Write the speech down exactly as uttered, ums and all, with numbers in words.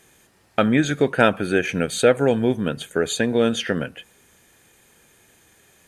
A musical composition of several movements for a single instrument.